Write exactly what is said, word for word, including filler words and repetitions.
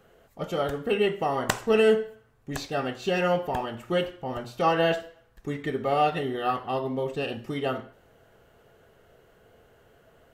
Also, as a video, follow on Twitter. Please subscribe my channel, follow on Twitch, follow on Stardust. Please click the bell icon, you're all going to post it and tweet them.